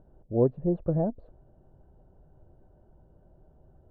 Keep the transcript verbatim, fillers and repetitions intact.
Words of his, perhaps?